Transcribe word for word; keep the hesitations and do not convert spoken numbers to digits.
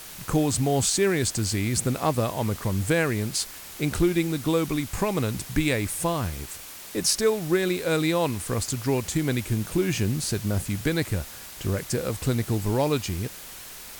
cause more serious disease than other Omicron variants, including the globally prominent B A five. It's still really early on for us to draw too many conclusions, said Matthew Binnicker, Director of Clinical Virology.